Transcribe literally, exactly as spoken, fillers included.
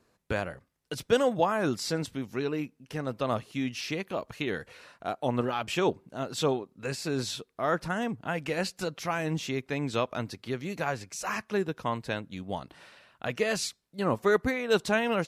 better. It's been a while since we've really kind of done a huge shake-up here uh, on the Rab Show. Uh, so this is our time, I guess, to try and shake things up and to give you guys exactly the content you want. I guess, you know, for a period of time, there's